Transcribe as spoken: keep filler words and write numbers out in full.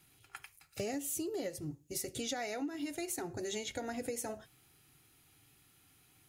É assim mesmo. Isso aqui já é uma refeição. Quando a gente quer uma refeição